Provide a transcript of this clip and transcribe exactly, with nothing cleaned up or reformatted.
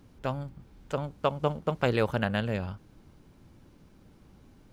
ต้องต้องต้องต้องต้องไปเร็วขนาดนั้นเลยเหรอ